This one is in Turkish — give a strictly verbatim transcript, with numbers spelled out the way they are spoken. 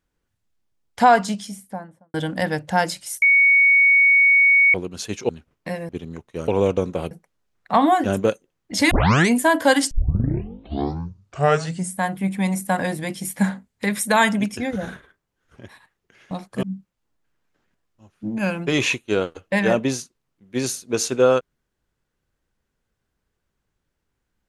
Tacikistan sanırım. Evet, Tacikistan. Mesela hiç o Evet. birim yok yani. Oralardan daha. Ama Yani ben şey insan karıştı. Tacikistan, Türkmenistan, Özbekistan. Hepsi de aynı bitiyor ya. Afgan. Bilmiyorum. değişik ya. Yani Evet. biz biz mesela